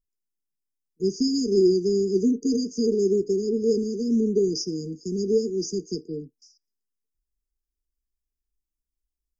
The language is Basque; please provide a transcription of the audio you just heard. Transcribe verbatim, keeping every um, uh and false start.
Gozagarri edo edulkoratzailerik erabiliena da mundu osoan, janaria gozatzeko.